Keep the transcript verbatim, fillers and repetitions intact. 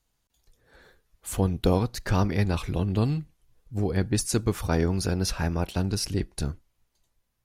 Von dort kam er nach London, wo er bis zur Befreiung seines Heimatlandes lebte.